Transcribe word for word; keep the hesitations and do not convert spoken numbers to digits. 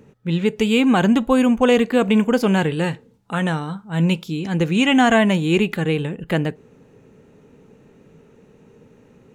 வில்வித்தையே மறந்து போயிரும் போல இருக்கு அப்படின்னு கூட சொன்னார் இல்லை. ஆனால் அன்னைக்கு அந்த வீரநாராயண ஏரி கரையில் இருக்க அந்த